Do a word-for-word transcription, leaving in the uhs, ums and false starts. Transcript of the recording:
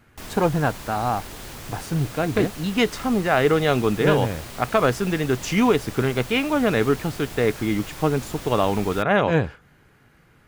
처럼 해놨다. 맞습니까 이게? 그러니까 이게 참 이제 아이러니한 건데요. 네네. 아까 말씀드린 저 지오에스 그러니까 게임 관련 앱을 켰을 때 그게 육십 퍼센트 속도가 나오는 거잖아요. 네.